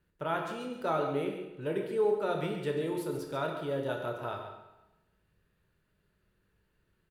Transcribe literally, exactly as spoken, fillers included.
प्राचीन काल में लड़कियों का भी जनेऊ संस्कार किया जाता था।